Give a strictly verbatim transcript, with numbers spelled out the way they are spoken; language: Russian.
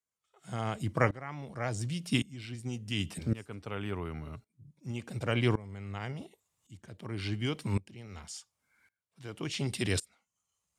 и программу развития и жизнедеятельности. Неконтролируемую. Неконтролируемую нами, и который живет внутри нас. Вот это очень интересно.